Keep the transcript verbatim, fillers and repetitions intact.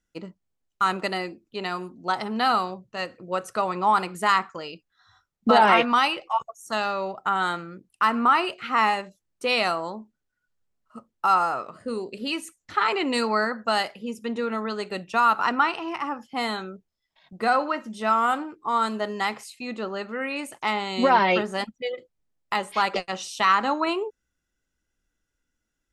I'm going to, you know, let him know that what's going on exactly. But right. I might also, um, I might have Dale, uh, who he's kind of newer, but he's been doing a really good job. I might have him go with John on the next few deliveries and right. present it as like a shadowing.